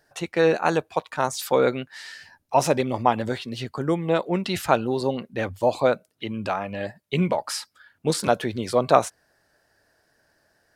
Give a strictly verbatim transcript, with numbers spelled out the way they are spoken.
Artikel, alle Podcast-Folgen, außerdem noch meine wöchentliche Kolumne und die Verlosung der Woche in deine Inbox. Musst du natürlich nicht sonntags